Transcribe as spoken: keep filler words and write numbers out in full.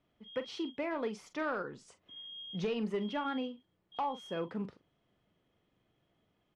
but she barely stirs. James and Johnny also compl-